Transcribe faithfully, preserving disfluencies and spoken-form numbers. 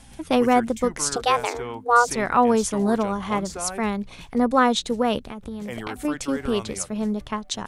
They read the books together, Walter always a little ahead of his friend, and obliged to wait at the end of every two pages for him to catch up.